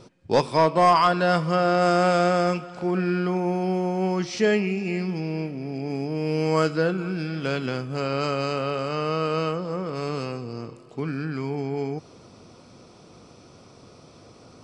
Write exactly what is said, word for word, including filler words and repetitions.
وخضع لها كل شيء وذل لها كل